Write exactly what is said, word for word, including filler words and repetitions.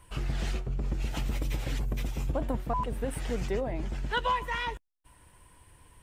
What the fuck is this kid doing? The voices!